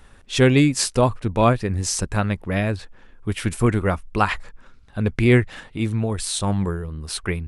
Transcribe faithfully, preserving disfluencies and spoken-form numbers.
Shirley stalked about in his satanic red, which would photograph black and appear even more somber on the screen.